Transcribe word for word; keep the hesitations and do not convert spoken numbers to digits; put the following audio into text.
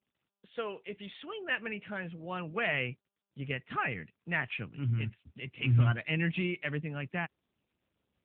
so if you swing that many times one way, you get tired naturally. Mm-hmm. It's, it takes mm-hmm. a lot of energy, everything like that.